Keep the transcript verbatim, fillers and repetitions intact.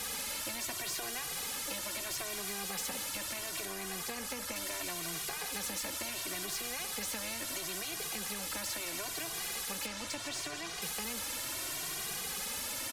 en esa persona eh, porque no sabe lo que va a pasar. Yo espero que el gobierno entrante tenga la voluntad, la sensatez y la lucidez de saber dirimir entre un caso y el otro, porque hay muchas personas que están en